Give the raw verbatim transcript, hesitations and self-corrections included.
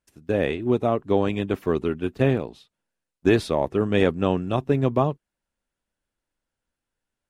day without going into further details. This author may have known nothing about